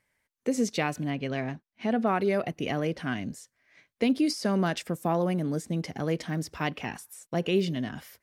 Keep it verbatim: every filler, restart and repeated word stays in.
This is Jasmine Aguilera, head of audio at the L A Times. Thank you so much for following and listening to L A Times podcasts, like Asian Enough.